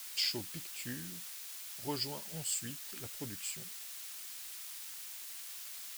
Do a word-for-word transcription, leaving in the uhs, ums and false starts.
Shaw Pictures rejoint ensuite la production.